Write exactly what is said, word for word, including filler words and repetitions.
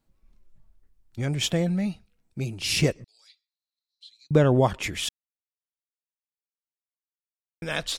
You understand me? Means shit, boy. So you better watch yourself. And that's